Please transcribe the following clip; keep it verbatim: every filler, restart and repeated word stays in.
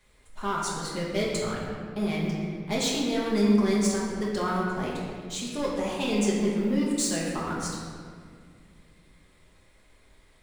Past was her bedtime, and, as she now and then glanced up at the dial plate, she thought the hands had never moved so fast.